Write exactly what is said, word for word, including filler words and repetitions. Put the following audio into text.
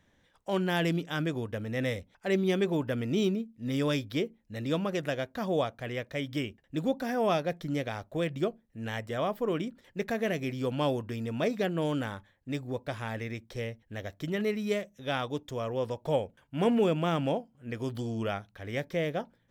Ona arĩmi a mĩgũnda mĩnene, arĩmi a mĩgũnda mĩnini nĩo aingĩ na nĩo magethaga kahũa karĩa kaingĩ. Nĩguo kahũa gakinye ga kwendio na nja wa bũrũri, nĩ kageragĩrio maũndũ-inĩ maigana ũna nĩguo kaharĩrĩke na gakinyanĩrie ga gũtwarwo thoko. Mamwe mamo nĩ gũthura karĩa kega,